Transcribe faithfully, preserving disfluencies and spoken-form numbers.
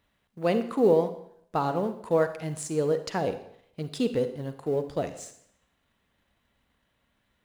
When cool, bottle, cork, and seal it tight, and keep it in a cool place.